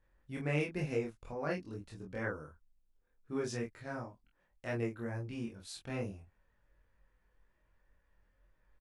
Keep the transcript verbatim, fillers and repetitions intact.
You may behave politely to the bearer, who is a count and a grandee of Spain.